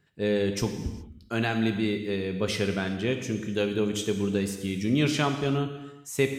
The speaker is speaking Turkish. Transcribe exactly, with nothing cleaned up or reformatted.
Ee, çok önemli bir e, başarı bence. Çünkü Davidovich de burada eski junior şampiyonu. Sepp